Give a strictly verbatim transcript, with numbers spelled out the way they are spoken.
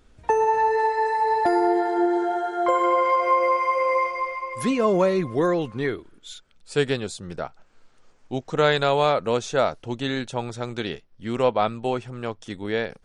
브이오에이 World News 세계 뉴스입니다. 우크라이나와 러시아, 독일 정상들이 유럽 안보 협력 기구의